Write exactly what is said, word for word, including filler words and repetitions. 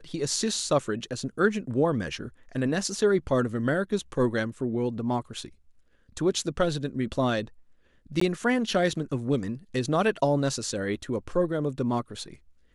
He assists suffrage as an urgent war measure and a necessary part of America's program for world democracy. To which the president replied, "The enfranchisement of women is not at all necessary to a program of democracy.